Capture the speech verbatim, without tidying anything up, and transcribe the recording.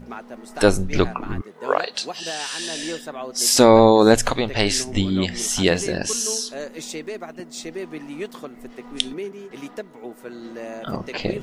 doesn't look right. So let's copy and paste the C S S. Okay.